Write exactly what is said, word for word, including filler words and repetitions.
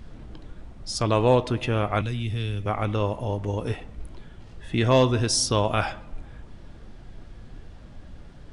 صلواتك عليه وعلى آبائه في هذه الساعة